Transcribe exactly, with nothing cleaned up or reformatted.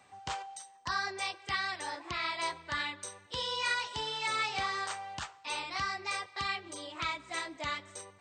Old MacDonald had a farm, E I E I O. And on that farm he had some ducks.